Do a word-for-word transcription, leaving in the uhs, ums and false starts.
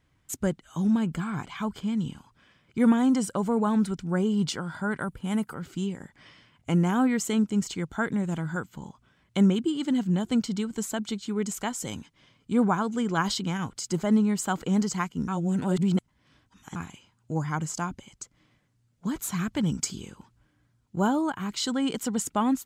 But oh my God, how can you? Your mind is overwhelmed with rage or hurt or panic or fear. And now you're saying things to your partner that are hurtful and maybe even have nothing to do with the subject you were discussing. You're wildly lashing out, defending yourself and attacking why or how to stop it. What's happening to you? Well, actually, it's a response